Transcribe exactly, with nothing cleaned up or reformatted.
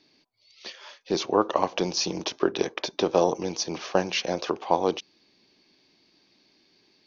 His work often seemed to predict developments in French anthropology.